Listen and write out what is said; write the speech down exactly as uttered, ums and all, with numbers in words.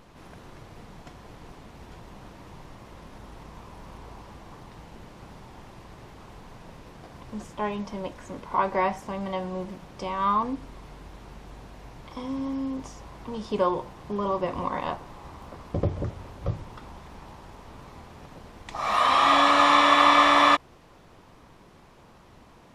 I'm starting to make some progress, so I'm going to move down and let me heat a little bit more up.